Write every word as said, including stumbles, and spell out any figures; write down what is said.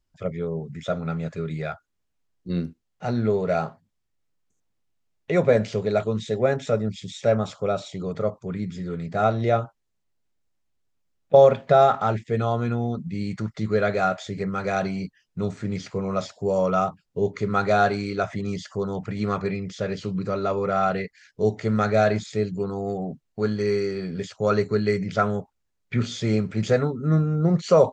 proprio diciamo una mia teoria. Mm. Allora, io penso che la conseguenza di un sistema scolastico troppo rigido in Italia porta al fenomeno di tutti quei ragazzi che magari non finiscono la scuola o che magari la finiscono prima per iniziare subito a lavorare o che magari scelgono quelle, le scuole, quelle diciamo più semplici. Cioè, non, non- non so